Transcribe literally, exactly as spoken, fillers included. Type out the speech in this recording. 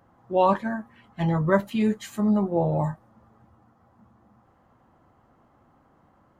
water, and a refuge from the war.